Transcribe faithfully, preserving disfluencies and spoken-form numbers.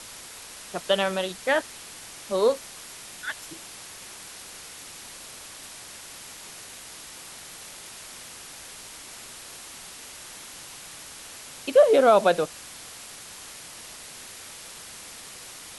Captain America, Hulk, Nazi. Itu hero apa tuh?